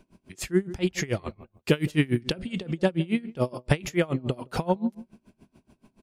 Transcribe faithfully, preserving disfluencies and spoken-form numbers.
through Patreon. Go to w w w dot patreon dot com